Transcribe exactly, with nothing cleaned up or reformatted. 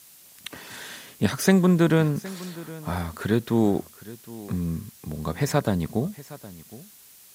이 학생분들은, 학생분들은 아 그래도, 그래도 음, 뭔가 회사 다니고, 회사 다니고